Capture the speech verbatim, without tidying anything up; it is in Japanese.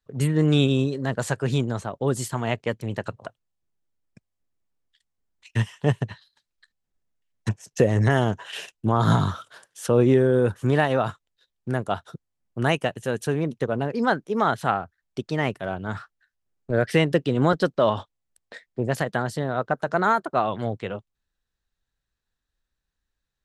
ディズニーなんか作品のさ、王子様役やってみたかった。そうやな。まあ、そういう未来は、なんか、ないか、ちょ、ちょ、見るっていうか、なんか今、今はさ、できないからな。学生の時にもうちょっと、文化祭楽しみが分かったかなとかは思うけど。